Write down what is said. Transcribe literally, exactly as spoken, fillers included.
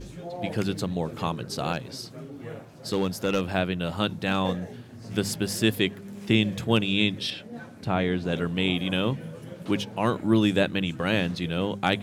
because it's a more common size. So instead of having to hunt down the specific thin twenty inch tires that are made, you know, which aren't really that many brands, you know, I